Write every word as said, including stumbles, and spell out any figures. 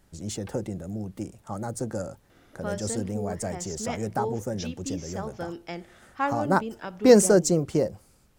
一些特定的目的。好，那这个可能就是另外再介绍，因为大部分人不见得用得到。好，那变色镜片